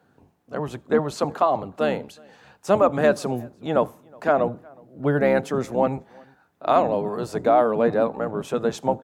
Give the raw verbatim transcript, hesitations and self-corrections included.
There was a, there was some common themes. Some of them had some, you know, kind of weird answers. One, I don't know, it was a guy or a lady, I don't remember, said they smoked